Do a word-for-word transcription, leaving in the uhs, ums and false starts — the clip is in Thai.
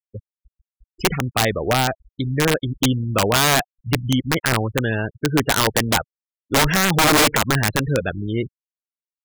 ที่ทำไปแบบว่าอินเนอร์อินๆแบบว่าดิบๆไม่เอาใช่ไหมก็คือจะเอาเป็นแบบร้องไห้โฮเลยกลับมาหาฉันเถอะแบบนี้